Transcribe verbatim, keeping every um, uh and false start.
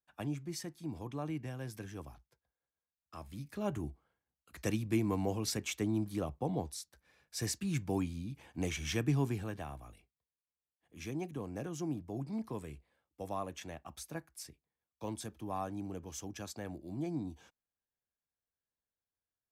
aniž by se tím hodlali déle zdržovat. A výkladu, který by jim mohl se čtením díla pomoct, se spíš bojí, než že by ho vyhledávali. Že někdo nerozumí Boudníkovi, poválečné abstrakci, konceptuálnímu nebo současnému umění,